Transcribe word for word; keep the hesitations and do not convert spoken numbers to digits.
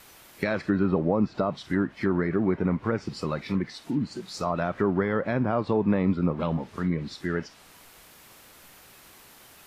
Caskers is a one-stop spirit curator with an impressive selection of exclusive, sought-after, rare, and household names in the realm of premium spirits.